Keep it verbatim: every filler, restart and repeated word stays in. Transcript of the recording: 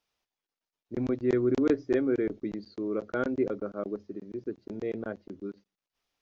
Ni mu gihe buri wese yemerewe kuyisura kandi agahabwa serivisi akeneye nta kiguzi.